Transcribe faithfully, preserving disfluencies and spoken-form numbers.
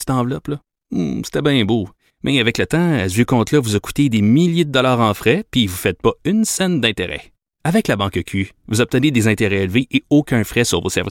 cette enveloppe-là. Hum, c'était bien beau. Mais avec le temps, ce vieux compte-là vous a coûté des milliers de dollars en frais, puis vous ne faites pas une scène d'intérêt. Avec la banque Q, vous obtenez des intérêts élevés et aucun frais sur vos services.